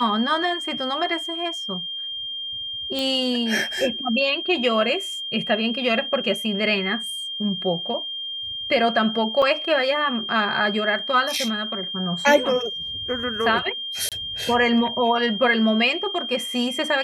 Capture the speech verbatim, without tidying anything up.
No, no, Nancy, tú no mereces eso. Y está bien que llores, está bien que llores porque así drenas un poco, pero tampoco es que vayas a, a- a llorar toda la semana por eso, no, Ay, no, señor, no, no, no. ¿sabe? Por el, mo- o el- por el momento, porque sí se sabe